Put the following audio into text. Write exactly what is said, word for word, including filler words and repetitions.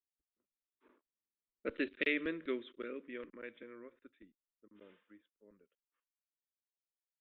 "But this payment goes well beyond my generosity," the monk responded.